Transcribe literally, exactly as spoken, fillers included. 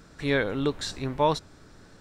here looks impossible.